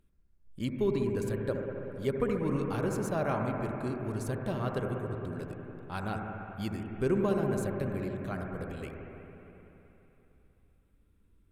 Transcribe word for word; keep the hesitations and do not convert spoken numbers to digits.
இப்போது இந்த சட்டம் எப்படி ஒரு அரசு சாரா அமைப்பிற்கு ஒரு சட்ட ஆதரவு கொடுத்துள்ளது, ஆனால் இது பெரும்பாலான சட்டங்களில் காணப்படவில்லை.